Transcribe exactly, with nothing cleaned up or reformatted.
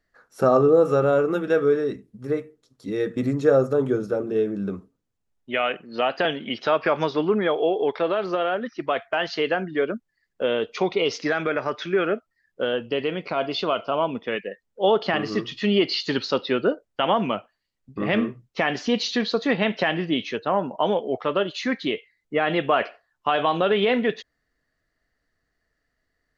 Sağlığına zararını bile böyle direkt e, birinci ağızdan gözlemleyebildim. Ya zaten iltihap yapmaz olur mu ya? O o kadar zararlı ki bak ben şeyden biliyorum. Ee, çok eskiden böyle hatırlıyorum. Ee, dedemin kardeşi var tamam mı köyde? O Hı kendisi hı. tütün yetiştirip satıyordu tamam mı? Hı Hem hı. kendisi yetiştirip satıyor hem kendi de içiyor tamam mı? Ama o kadar içiyor ki yani bak hayvanlara yem götürüyor.